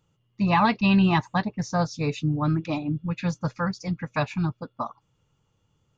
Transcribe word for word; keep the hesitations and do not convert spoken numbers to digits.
The Allegheny Athletic Association won the game, which was the first in professional football.